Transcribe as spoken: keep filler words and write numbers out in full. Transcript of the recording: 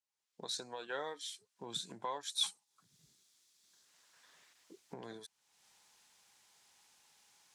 vão sendo maiores, os impostos.